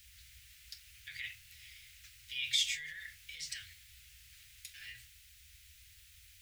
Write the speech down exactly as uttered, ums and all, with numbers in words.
Okay, the extruder is done. I've